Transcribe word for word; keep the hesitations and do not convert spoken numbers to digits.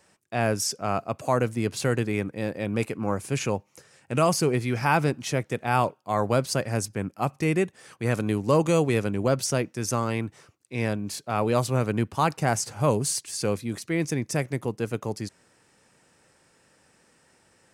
as uh, a part of the absurdity and, and, and make it more official. And also, if you haven't checked it out, our website has been updated. We have a new logo, we have a new website design, and uh, we also have a new podcast host. So if you experience any technical difficulties,